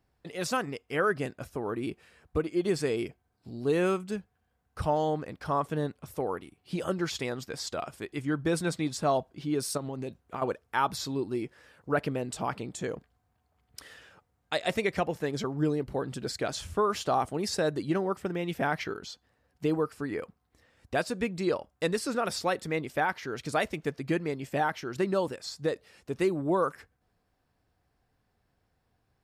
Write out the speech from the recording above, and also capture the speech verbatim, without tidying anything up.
it's not an arrogant authority, but it is a lived, calm, and confident authority. He understands this stuff. If your business needs help, he is someone that I would absolutely recommend talking to. I, I think a couple things are really important to discuss. First off, when he said that you don't work for the manufacturers, they work for you. That's a big deal. And this is not a slight to manufacturers, because I think that the good manufacturers, they know this, that that they work